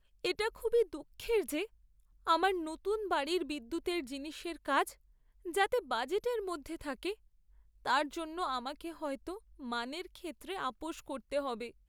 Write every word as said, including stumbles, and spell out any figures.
এটা খুবই দুঃখের যে আমার নতুন বাড়ির বিদ্যুতের জিনিসের কাজ যাতে বাজেটের মধ্যে থাকে তার জন্য আমাকে হয়তো মানের ক্ষেত্রে আপোস করতে হবে।